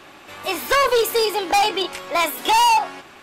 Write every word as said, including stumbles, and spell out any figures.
It's Zoovie season, baby. Let's go.